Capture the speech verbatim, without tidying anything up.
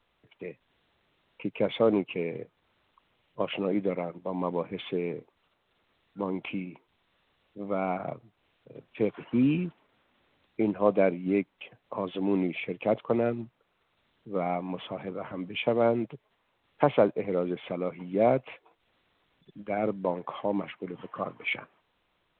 که کسانی که آشنایی دارن با مباحث بانکی و فقهی اینها در یک آزمونی شرکت کنند و مصاحبه هم بشوند. پس از احراز صلاحیت در بانک ها مشغول به کار بشن.